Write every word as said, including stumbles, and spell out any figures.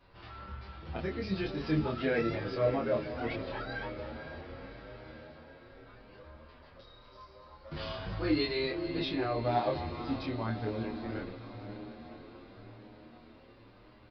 I think this is just a simple journey here, so I might be able to push it. Wait, idiot. Mission over. I'll speak to you two mindful in the next few minutes.